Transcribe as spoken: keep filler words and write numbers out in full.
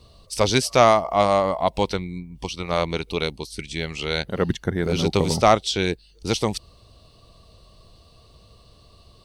stażysta, a, a potem poszedłem na emeryturę, bo stwierdziłem, że, robić karierę że to wystarczy. Zresztą w